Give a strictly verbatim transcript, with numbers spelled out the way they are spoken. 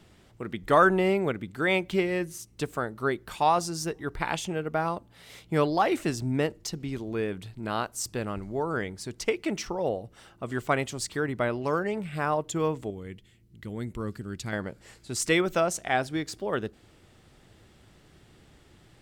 Would it be gardening? Would it be grandkids? Different great causes that you're passionate about? You know, life is meant to be lived, not spent on worrying. So take control of your financial security by learning how to avoid going broke in retirement. So stay with us as we explore the